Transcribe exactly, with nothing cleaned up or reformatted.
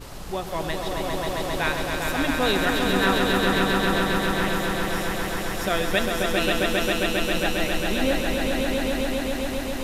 Work for mentioning that some employees are actually now so when when when when when when when